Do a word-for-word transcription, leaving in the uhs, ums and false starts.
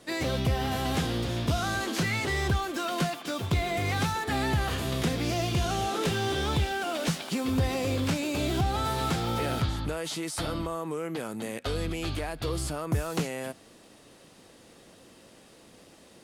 너의 시선 머물면 내 의미가 또 선명해.